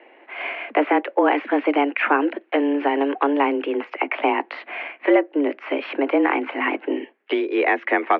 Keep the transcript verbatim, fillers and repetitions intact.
Das hat U S-Präsident Trump in seinem Online-Dienst erklärt. Philipp Nützig mit den Einzelheiten. Die I S-Kämpfer